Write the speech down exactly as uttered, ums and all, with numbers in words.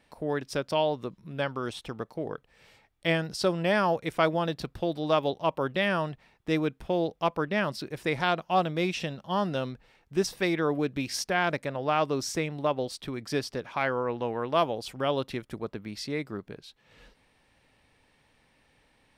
chord. It sets all of the numbers to record. And so now if I wanted to pull the level up or down, they would pull up or down. So if they had automation on them, this fader would be static and allow those same levels to exist at higher or lower levels relative to what the V C A group is.